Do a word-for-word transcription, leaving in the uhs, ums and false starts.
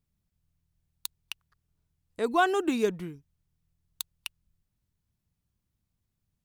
Egua no do yɛ dur.